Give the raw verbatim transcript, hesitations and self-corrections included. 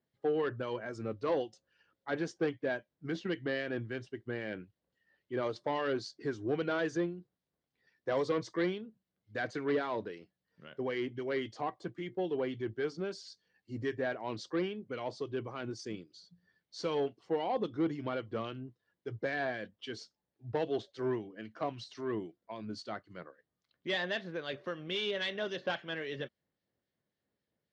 forward, though, as an adult, I just think that Mister McMahon and Vince McMahon, you know, as far as his womanizing, that was on screen, that's in reality. Right. The way the way he talked to people, the way he did business, he did that on screen, but also did behind the scenes. So for all the good he might have done, the bad just bubbles through and comes through on this documentary. Yeah, and that's the thing. Like, for me, and I know this documentary isn't